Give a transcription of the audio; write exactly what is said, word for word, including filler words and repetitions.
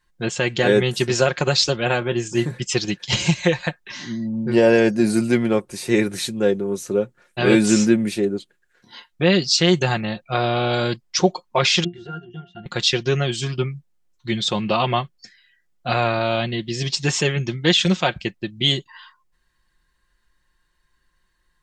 Mesela gelmeyince Evet. biz arkadaşla beraber izleyip bitirdik. Yani evet, üzüldüğüm bir nokta. Şehir dışındaydım o sıra. Ve Evet. üzüldüğüm bir şeydir. Ve şeydi hani eee, çok aşırı güzeldi biliyor musun? Hani kaçırdığına üzüldüm gün sonunda ama eee, hani bizim için de sevindim ve şunu fark ettim. Bir